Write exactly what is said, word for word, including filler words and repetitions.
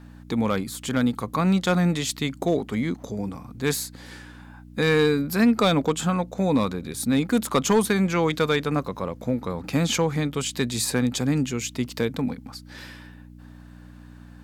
ってもらい、そちらに果敢にチャレンジしていこうというコーナーです。えー、前回のこちらのコーナーでですね、いくつか挑戦状をいただいた中から今回は検証編として実際にチャレンジをしていきたいと思います。